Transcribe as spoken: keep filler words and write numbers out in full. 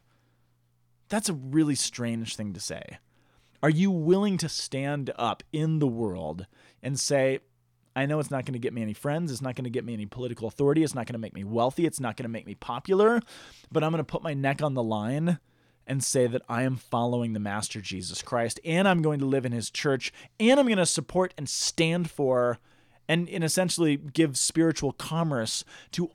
That's a really strange thing to say. Are you willing to stand up in the world and say, I know it's not going to get me any friends. It's not going to get me any political authority. It's not going to make me wealthy. It's not going to make me popular, but I'm going to put my neck on the line and say that I am following the Master Jesus Christ, and I'm going to live in his church, and I'm going to support and stand for and, and essentially give spiritual commerce to